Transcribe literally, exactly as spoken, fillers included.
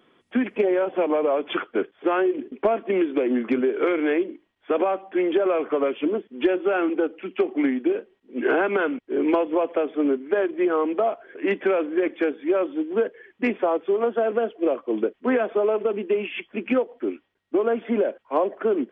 Türkiye yasaları açıktır. Sayın partimizle ilgili örneğin Sabahat Tuncel arkadaşımız cezaevinde tutukluydu. Hemen mazbatasını verdiği anda itiraz dilekçesi yazıldı. Bir saat sonra serbest bırakıldı. Bu yasalarda bir değişiklik yoktur. Dolayısıyla halkın